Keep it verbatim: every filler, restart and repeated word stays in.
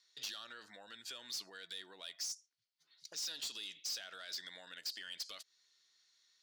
genre of Mormon films where they were like essentially satirizing the Mormon experience, but